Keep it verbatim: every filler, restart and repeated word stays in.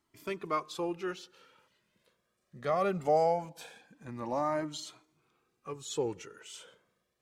Think about soldiers. God involved in the lives of soldiers.